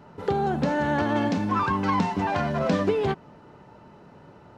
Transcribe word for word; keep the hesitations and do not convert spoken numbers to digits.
Toda